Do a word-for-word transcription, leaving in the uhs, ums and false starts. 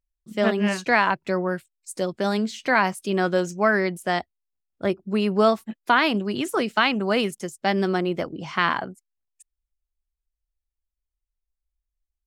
feeling mm-hmm. strapped or we're still feeling stressed, you know, those words that like we will find, we easily find ways to spend the money that we have.